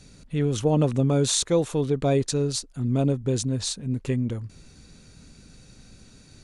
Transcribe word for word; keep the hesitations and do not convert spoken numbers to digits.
He was one of the most skillful debaters and men of business in the kingdom.